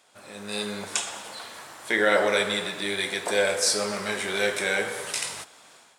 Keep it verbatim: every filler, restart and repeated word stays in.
and then figure out what I need to do to get that. So I'm going to measure that guy.